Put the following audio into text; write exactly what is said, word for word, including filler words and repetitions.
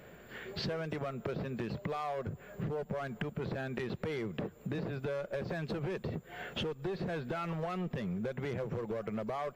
seventy-one percent is plowed, four point two percent is paved. This is the essence of it. So this has done one thing that we have forgotten about.